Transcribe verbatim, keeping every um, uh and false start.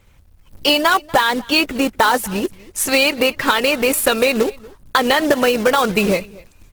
ਇਹਨਾਂ ਪੈਨਕੇਕ ਦੀ ਤਾਜ਼ਗੀ ਸਵੇਰ ਦੇ ਖਾਣੇ ਦੇ ਸਮੇਂ ਨੂੰ ਆਨੰਦਮਈ ਬਣਾਉਂਦੀ ਹੈ।